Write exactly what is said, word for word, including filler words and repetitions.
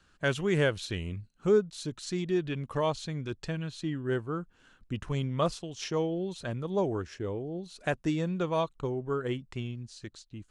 As we have seen, Hood succeeded in crossing the Tennessee River between Muscle Shoals and the Lower Shoals at the end of October eighteen sixty-five.